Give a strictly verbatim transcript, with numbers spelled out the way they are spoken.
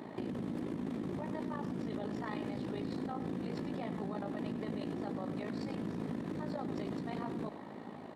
When the fast civil sign is reached stop, please be careful when opening the bins above your seats, as objects may have fallen.